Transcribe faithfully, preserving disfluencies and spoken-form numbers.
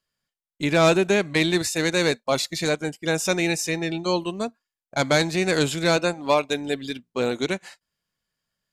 İrade de belli bir seviyede, evet, başka şeylerden etkilensen de yine senin elinde olduğundan yani bence yine özgür iraden var denilebilir bana göre.